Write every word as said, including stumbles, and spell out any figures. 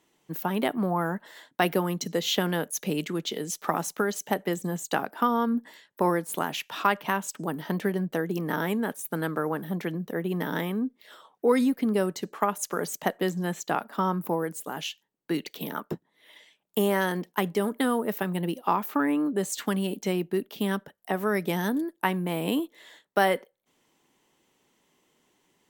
And find out more by going to the show notes page, which is prosperouspetbusiness.com forward slash podcast one thirty-nine. That's the number one thirty-nine. Or you can go to prosperouspetbusiness.com forward slash bootcamp. And I don't know if I'm going to be offering this twenty-eight day bootcamp ever again. I may, but